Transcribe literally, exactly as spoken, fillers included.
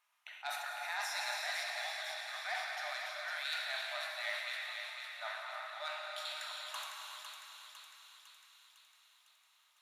After passing a threshold, Professor Joyce was there with number one key.